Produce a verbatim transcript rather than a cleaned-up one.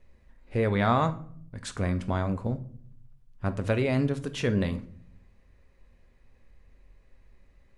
"Here we are," exclaimed my uncle, "at the very end of the chimney."